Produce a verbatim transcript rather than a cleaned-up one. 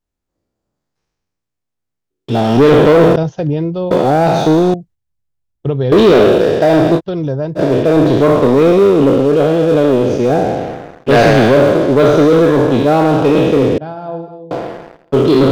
La mayoría de los juegos están saliendo a su propia vida. Estaban justo en la edad entre que están en soporte medio y los primeros años de la universidad. Entonces igual, igual se vuelve complicado mantenerse en el estado, porque